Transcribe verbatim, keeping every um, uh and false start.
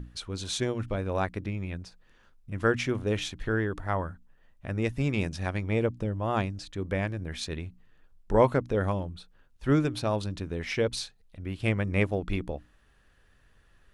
was assumed by the Lacedaemonians in virtue of their superior power, and the Athenians, having made up their minds to abandon their city, broke up their homes, threw themselves into their ships, and became a naval people.